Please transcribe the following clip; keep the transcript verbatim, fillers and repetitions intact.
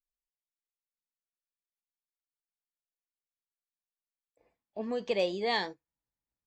Es muy creída.